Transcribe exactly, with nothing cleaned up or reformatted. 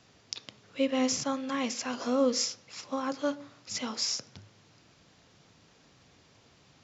We buy some nice clothes for ourselves.